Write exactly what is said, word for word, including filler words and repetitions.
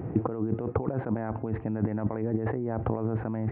करोगे तो थोड़ा समय आपको इसके अंदर देना पड़ेगा। जैसे ही आप थोड़ा सा समय